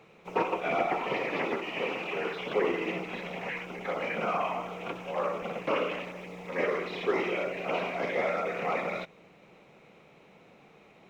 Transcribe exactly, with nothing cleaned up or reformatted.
Free, uh, I got another twenty minutes.